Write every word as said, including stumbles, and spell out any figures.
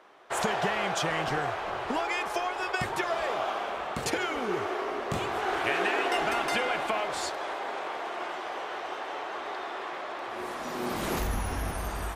It's the game changer. Looking for the victory. Two. And that'll about do it, folks.